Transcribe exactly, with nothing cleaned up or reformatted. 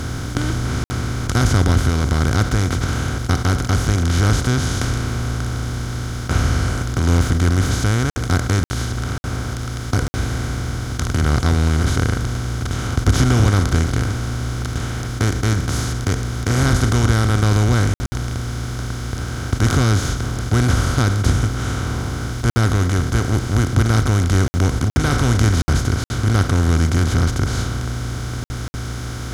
That's how I feel about it. I think, I, I, I think justice, Lord forgive me for saying it, I, it's, I, you know, I won't even say it. But you know what I'm thinking. It, it's, it, it has to go down another way. Because we're not, we're not going to give, we're not going to get, we're not going to get justice. We're not going to really get justice.